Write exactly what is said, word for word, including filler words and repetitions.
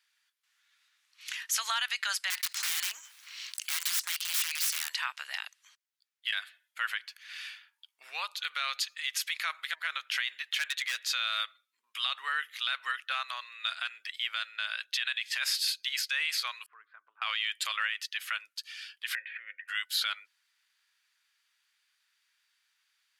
So a lot of it goes back to planning and just making sure you stay on top of that. Yeah, perfect. What about, it's become become kind of trendy, trendy to get uh, blood work, lab work done on, and even uh, genetic tests these days on, for example, how you tolerate different different food groups and